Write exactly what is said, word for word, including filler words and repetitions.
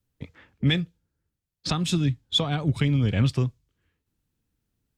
Men samtidig så er ukrainerne et andet sted.